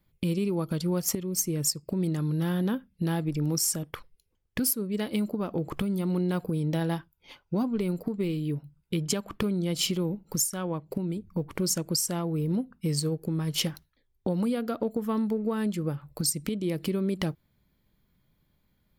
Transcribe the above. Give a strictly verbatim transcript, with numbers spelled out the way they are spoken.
eriri wakati wa Celsius kkumi na munaana n'abiri mu ssatu. Tusuubira enkuba okutonnya mu nnaku endala, wabula enkuba eyo ejja kutonnya kiro ku ssaawa kkumi okutuusa ku ssaawa emu ez'okumakya. Omuyaga okuva mu bugwanjuba ku sipiidi ya kilomita